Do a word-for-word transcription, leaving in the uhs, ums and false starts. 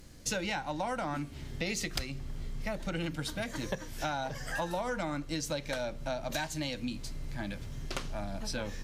So yeah, a lardon, basically, you gotta put it in perspective. Uh, a lardon is like a, a, a bâtonnet of meat, kind of. Uh, so